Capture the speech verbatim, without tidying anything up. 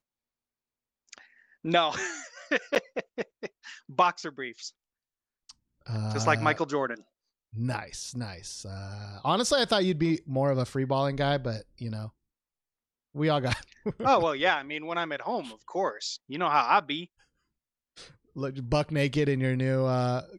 No. Boxer briefs. Uh, Just like Michael Jordan. Nice, nice. Uh, honestly, I thought you'd be more of a free balling guy, but, you know, we all got... Oh, well, yeah. I mean, when I'm at home, of course. You know how I be. Look, buck naked in your new uh,